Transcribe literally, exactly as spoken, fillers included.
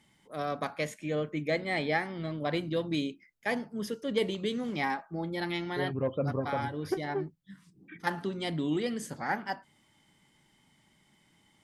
uh, pakai skill tiganya yang ngeluarin zombie. Kan musuh tuh jadi bingung ya mau nyerang yang mana. Ya, broken, apa broken. Harus yang hantunya dulu yang diserang atau